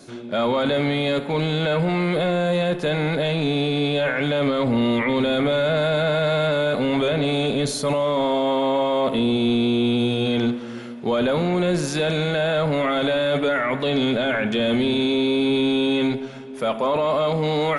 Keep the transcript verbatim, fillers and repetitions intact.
أولم يكن لهم آية أن يعلمه علماء بني إسرائيل ولو نزلناه على بعض الأعجمين فقرأه